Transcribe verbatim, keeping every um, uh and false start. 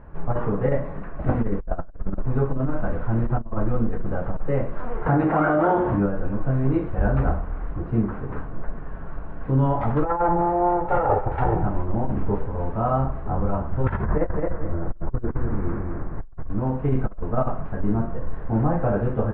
場所で優れた部族の中で神様が読んでくださって、神様の御業のために選んだ人物です。そのアブラハムから神様の御心がアブラハムを通してこういうの計画が始まって、もう前からずっと